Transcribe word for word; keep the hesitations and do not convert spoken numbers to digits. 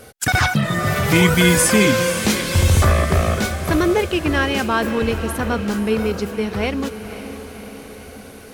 B B C. समंदर के किनारे आबाद होने के सबब मुंबई में जितने गैर